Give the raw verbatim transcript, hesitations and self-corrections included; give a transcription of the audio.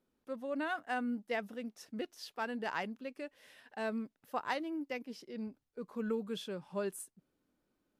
Bewohner. Ähm, der bringt mit spannende Einblicke. Ähm, vor allen Dingen denke ich in ökologische Holz.